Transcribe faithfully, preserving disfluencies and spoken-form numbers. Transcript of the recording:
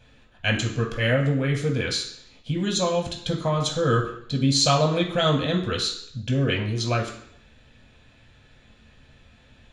And to prepare the way for this, he resolved to cause her to be solemnly crowned empress during his life.